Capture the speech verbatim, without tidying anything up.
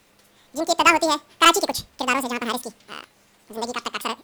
जिनकी इब्तिदा होती है कराची के कुछ किरदारों से, जहाँ पर हारिस की जिंदगी का तक अक्सर